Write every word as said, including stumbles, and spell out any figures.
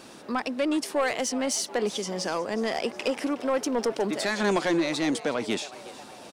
Maar ik ben niet voor sms-spelletjes en zo. En uh, ik, ik roep nooit iemand op om Dit te... Dit zijn helemaal geen S M-spelletjes.